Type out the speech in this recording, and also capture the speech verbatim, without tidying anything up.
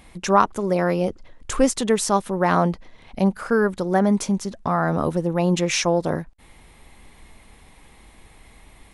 dropped the lariat, twisted herself around, and curved a lemon-tinted arm over the ranger's shoulder.